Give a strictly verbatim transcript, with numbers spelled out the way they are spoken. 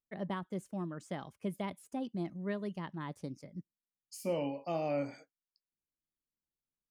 about this former self? Because that statement really got my attention. So uh,